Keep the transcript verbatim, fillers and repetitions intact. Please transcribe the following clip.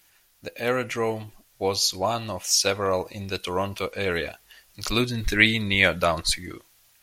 The aerodrome was one of several in the Toronto area, including three near Downsview.